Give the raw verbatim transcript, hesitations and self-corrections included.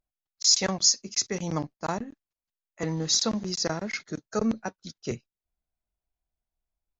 Science expérimentale, elle ne s'envisage que comme appliquée.